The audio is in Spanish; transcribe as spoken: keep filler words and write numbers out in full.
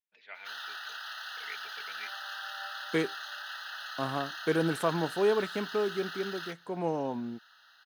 Te llevas un susto, porque te sorprendí. Pe ajá, pero en el Phasmophobia, por ejemplo, yo entiendo que es como